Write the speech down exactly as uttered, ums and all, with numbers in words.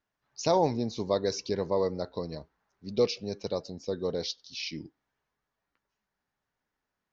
"Całą więc uwagę skierowałem na konia, widocznie tracącego resztki sił."